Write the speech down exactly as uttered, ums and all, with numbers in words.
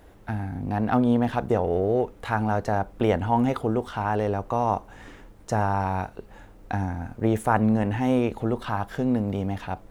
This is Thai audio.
อ่างั้นเอางี้ไหมครับเดี๋ยวทางเราจะเปลี่ยนห้องให้คุณลูกค้าเลยแล้วก็จะอ่ารีฟันเงินให้คุณลูกค้าครึ่งหนึ่งดีไหมครับ